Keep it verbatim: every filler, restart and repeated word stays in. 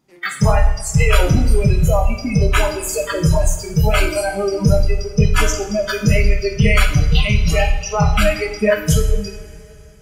It was right still, who would have thought he'd be the one that set the Western play? When I heard him run it with the crystal method, name of the game. Ain't that drop, Megadeth, tripping the